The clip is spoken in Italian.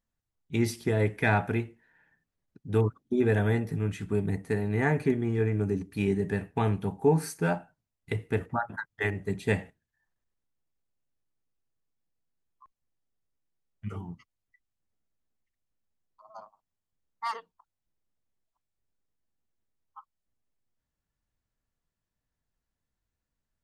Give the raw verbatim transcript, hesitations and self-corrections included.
Ischia e Capri, dove lì veramente non ci puoi mettere neanche il migliorino del piede per quanto costa e per quanta gente c'è. No.